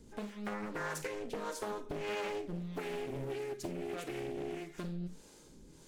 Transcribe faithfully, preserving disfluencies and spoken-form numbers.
I'm asking just for me, will you teach me?